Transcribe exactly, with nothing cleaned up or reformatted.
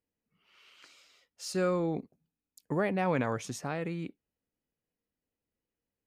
So, right now in our society,